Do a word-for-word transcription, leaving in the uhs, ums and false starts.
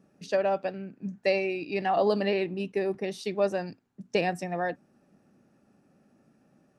showed up and they, you know, eliminated Miku because she wasn't dancing the right.